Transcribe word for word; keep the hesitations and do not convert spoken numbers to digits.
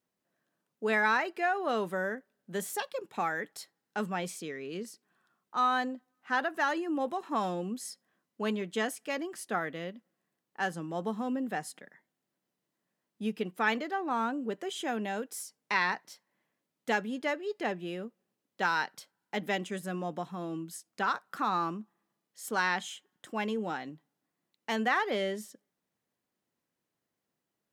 where I go over the second part of my series on how to value mobile homes when you're just getting started as a mobile home investor. You can find it along with the show notes at w w w dot adventures in mobile homes dot com slash twenty-one. And that is